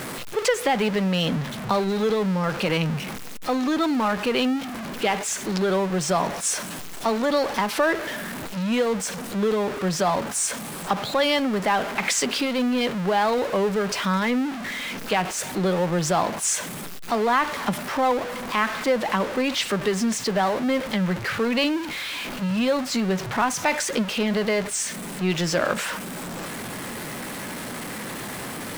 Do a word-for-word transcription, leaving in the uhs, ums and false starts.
What does that even mean? A little marketing. A little marketing gets little results. A little effort yields little results. A plan without executing it well over time gets little results. A lack of proactive outreach for business development and recruiting yields you with prospects and candidates you deserve.